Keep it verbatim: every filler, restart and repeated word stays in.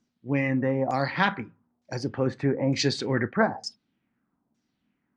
when they are happy as opposed to anxious or depressed.